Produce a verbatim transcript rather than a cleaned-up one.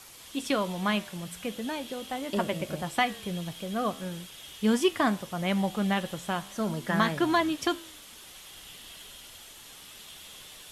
衣装もマイクもつけてない状態で食べてくださいっていうのだけど、うん、よじかんとかの演目になるとさ、そうもいかない、幕間にちょっと